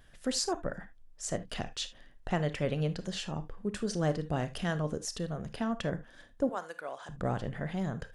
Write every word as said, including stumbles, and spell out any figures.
"For supper," said Ketch, penetrating into the shop, which was lighted by a candle that stood on the counter, the one the girl had brought in her hand.